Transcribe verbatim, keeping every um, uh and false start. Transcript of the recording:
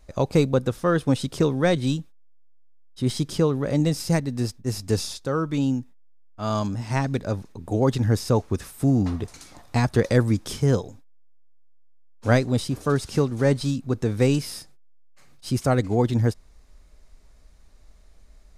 Okay, but the first, when she killed Reggie, she she killed, and then she had this this disturbing um habit of gorging herself with food after every kill. Right, when she first killed Reggie with the vase, she started gorging herself.